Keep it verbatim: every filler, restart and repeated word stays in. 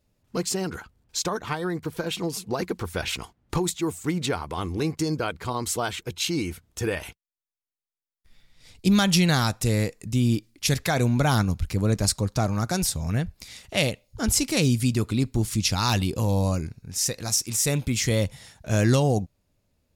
Like Sandra. Start hiring professionals like a professional. Post your free job on linkedin dot com slash achieve today. Immaginate di cercare un brano perché volete ascoltare una canzone e anziché i videoclip ufficiali o il, se- la, il semplice uh, logo